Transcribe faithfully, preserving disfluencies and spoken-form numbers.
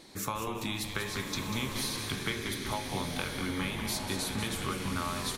Follow these basic techniques, the biggest problem that remains is misrecognized